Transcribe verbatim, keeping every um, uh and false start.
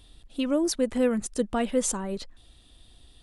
He rose with her and stood by her side.